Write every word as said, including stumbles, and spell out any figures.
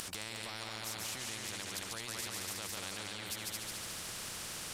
gang violence and shootings, and it was crazy some of the stuff that I know you